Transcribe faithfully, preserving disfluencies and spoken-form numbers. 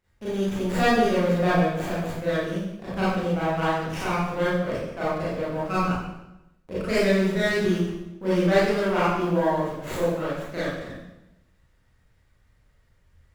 In eighteen seventy, there was another in some severity, accompanied by violent shock earthquake felt at Yokohama. The crater is very deep, with irregular rocky walls and full earth character.